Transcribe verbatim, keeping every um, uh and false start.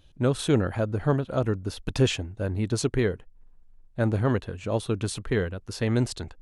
No sooner had the hermit uttered this petition than he disappeared, and the hermitage also disappeared at the same instant.